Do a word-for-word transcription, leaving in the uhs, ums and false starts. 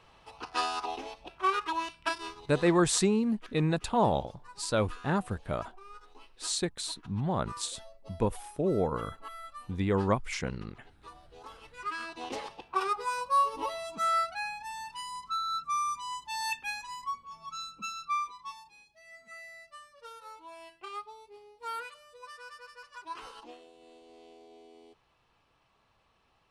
that they were seen in Natal, South Africa, six months before the eruption.